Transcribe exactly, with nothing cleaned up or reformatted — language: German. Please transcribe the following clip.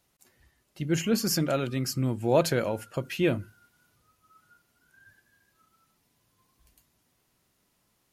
Die Beschlüsse sind allerdings nur Worte auf Papier.